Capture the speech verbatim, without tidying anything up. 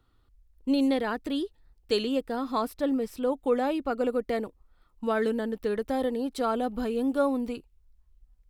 నిన్న రాత్రి తెలియక హాస్టల్ మెస్లో కుళాయి పగలగొట్టాను, వాళ్ళు నన్ను తిడతారని చాలా భయంగా ఉంది.